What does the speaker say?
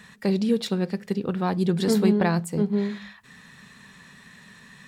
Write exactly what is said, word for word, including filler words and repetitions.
každého člověka, který odvádí dobře mm-hmm. svoji práci. Mm-hmm.